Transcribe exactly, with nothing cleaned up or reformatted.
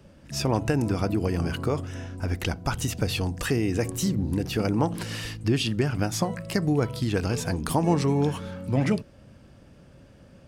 sur l'antenne de Radio Royan-Vercors, avec la participation très active, naturellement, de Gilbert Vincent Cabot, à qui j'adresse un grand bonjour. Bonjour.